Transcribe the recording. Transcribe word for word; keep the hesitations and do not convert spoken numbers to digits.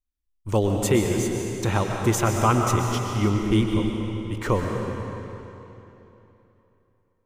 Volunteers to help disadvantaged young people become